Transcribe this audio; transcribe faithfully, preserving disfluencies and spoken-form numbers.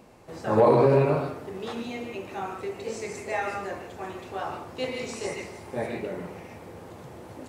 So what was that enough? The median income, fifty-six thousand at the twenty twelve. fifty-six. Thank you very much.